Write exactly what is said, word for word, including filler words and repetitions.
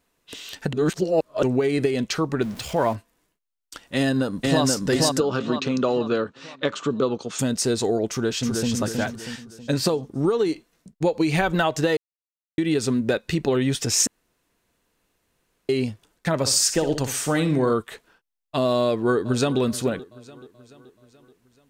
had very flawed the way they interpreted the Torah. And, and plus, they plus, still had retained all of their extra biblical fences, oral traditions, traditions things like that. And so, really, what we have now today, Judaism, that people are used to seeing, a kind of a skeletal framework uh, re resemblance when it